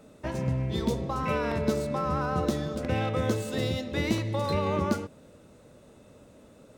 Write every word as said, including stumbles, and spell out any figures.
You will find a smile you've never seen before.